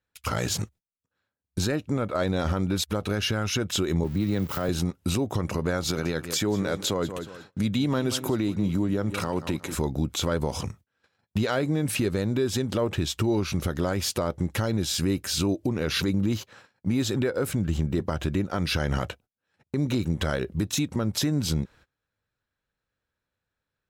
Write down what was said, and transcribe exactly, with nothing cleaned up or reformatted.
Preisen. Selten hat eine Handelsblatt-Recherche zu Immobilienpreisen so kontroverse Reaktionen erzeugt wie die meines Kollegen Julian Trautig vor gut zwei Wochen. Die eigenen vier Wände sind laut historischen Vergleichsdaten keineswegs so unerschwinglich, wie es in der öffentlichen Debatte den Anschein hat. Im Gegenteil, bezieht man Zinsen